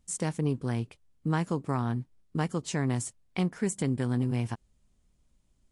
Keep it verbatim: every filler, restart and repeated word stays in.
Stephanie Blake, Michael Braun, Michael Chernis, and Kristen Villanueva.